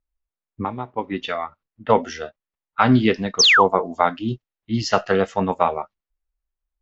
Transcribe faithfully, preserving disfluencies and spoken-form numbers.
Mama powiedziała: dobrze, ani jednego słowa uwagi i zatelefonowała.